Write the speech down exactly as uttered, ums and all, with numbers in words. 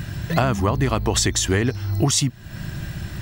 à avoir des rapports sexuels aussi